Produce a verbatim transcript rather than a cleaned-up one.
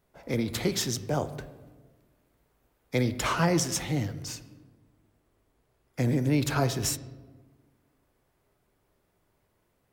And he takes his belt and he ties his hands. And then he ties his